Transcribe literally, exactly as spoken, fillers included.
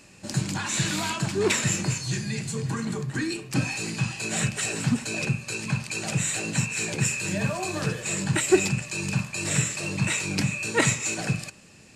You need to bring the beat back. Get over it.